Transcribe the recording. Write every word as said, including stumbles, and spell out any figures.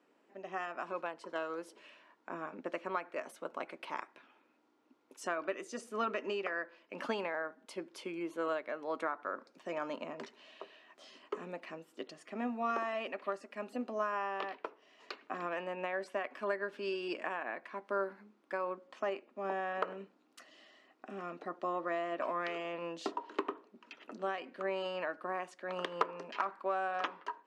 To have a whole bunch of those, um, but they come like this with like a cap. So, but it's just a little bit neater and cleaner to, to use the, like a little dropper thing on the end. Um, it comes, it does come in white, and of course it comes in black. Um, and then there's that calligraphy uh, copper gold plate one. Um, purple, red, orange, light green or grass green, aqua.